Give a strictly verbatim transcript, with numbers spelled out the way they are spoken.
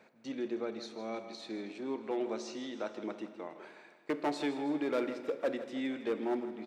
dit le débat du soir de ce jour, dont voici la thématique. Que pensez-vous de la liste additive des membres du